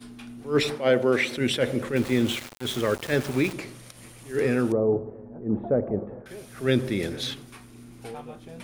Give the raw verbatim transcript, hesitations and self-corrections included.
verse by verse through Second Corinthians. This is our tenth week here in a row in Second Corinthians. How much in?